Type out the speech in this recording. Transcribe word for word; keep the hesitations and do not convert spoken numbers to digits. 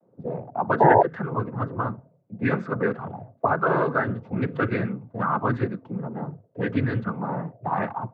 아버지의 뜻대로 거긴 하지만 뉘앙스가 달라요. 파더가 이제 중립적인 그냥 아버지의 느낌이라면 데디는 정말 나의